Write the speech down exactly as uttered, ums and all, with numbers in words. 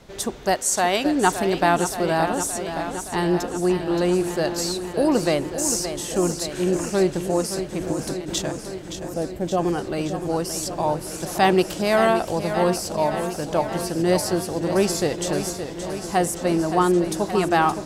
took that saying, took that nothing saying, about us without us, us, and we believe that all events should include the voice of people with dementia, so predominantly the voice of the family carer or the voice of the doctors and nurses or the researchers has been the one talking about